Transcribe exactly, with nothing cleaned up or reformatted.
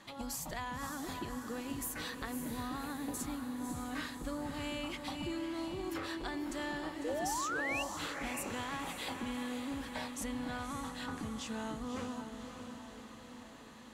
Your style, your grace, I'm wanting more. The way you move under the stroll has got me losing all control.